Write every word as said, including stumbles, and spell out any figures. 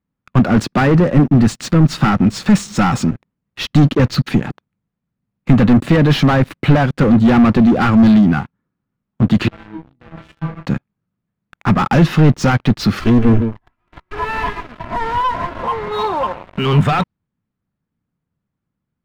und als beide Enden des Zwirnsfadens festsaßen, stieg er zu Pferd. Hinter dem Pferdeschweif plärrte und jammerte die arme Lina, und die Kleine fragte. Aber Alfred sagte zufrieden: Nun wart